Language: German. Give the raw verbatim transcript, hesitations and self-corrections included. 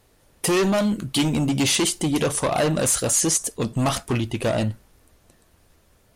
Tillman ging in die Geschichte jedoch vor allem als Rassist und Machtpolitiker ein.